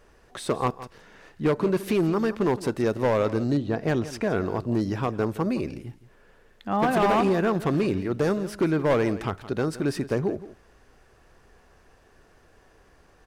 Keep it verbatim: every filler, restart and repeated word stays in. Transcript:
också att jag kunde finna mig på något sätt i att vara den nya älskaren och att ni hade en familj. Ja, för ja. Det var eran familj och den skulle vara intakt och den skulle sitta ihop.